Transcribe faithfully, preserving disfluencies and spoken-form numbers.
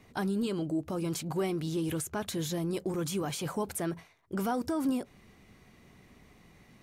ani nie mógł pojąć głębi jej rozpaczy, że nie urodziła się chłopcem, gwałtownie